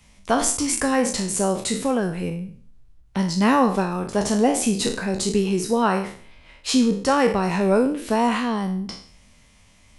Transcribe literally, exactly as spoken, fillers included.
thus disguised herself to follow him, and now vowed that unless he took her to be his wife, she would die by her own fair hand.